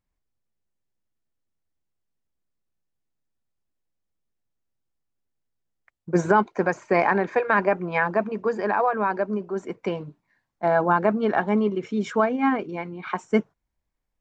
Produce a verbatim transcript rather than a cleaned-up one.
بالظبط. بس انا الفيلم عجبني عجبني الجزء الاول وعجبني الجزء التاني. آه وعجبني الاغاني اللي فيه شويه، يعني حسيت